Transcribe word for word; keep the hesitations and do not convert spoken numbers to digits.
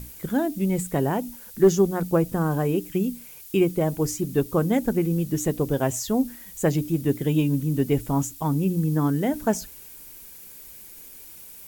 Crainte d'une escalade, le journal Kouaitan écrit « Il était impossible de connaître les limites de cette opération. S'agit-il de créer une ligne de défense en éliminant l'infrastructure »